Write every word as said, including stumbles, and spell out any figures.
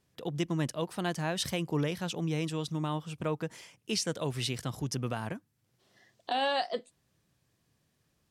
op dit moment ook vanuit huis, geen collega's om je heen zoals normaal gesproken. Is dat overzicht dan goed te bewaren? Uh, het,